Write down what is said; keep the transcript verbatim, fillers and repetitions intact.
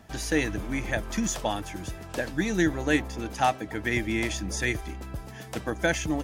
to say that we have two sponsors that really relate to the topic of aviation safety: the Professional